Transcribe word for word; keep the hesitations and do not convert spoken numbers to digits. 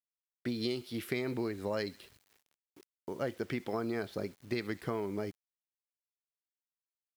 be Yankee fanboys like like the people on Yes, like David Cohn, like